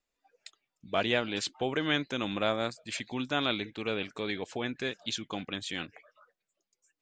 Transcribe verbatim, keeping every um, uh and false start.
Variables pobremente nombradas dificultan la lectura del código fuente y su comprensión.